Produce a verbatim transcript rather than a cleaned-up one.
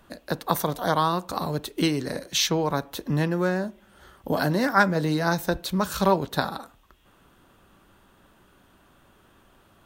تأثرت العراق أو إلى شورة نينوى وأنا عمليات مخروتا